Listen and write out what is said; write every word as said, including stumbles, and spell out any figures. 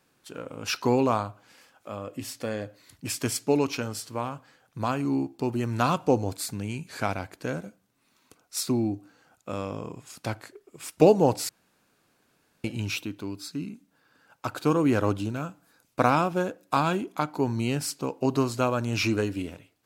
škola, isté, isté spoločenstva majú, poviem, nápomocný charakter, sú v, tak v pomoc inštitúcii, a ktorou je rodina, práve aj ako miesto odovzdávania živej viery.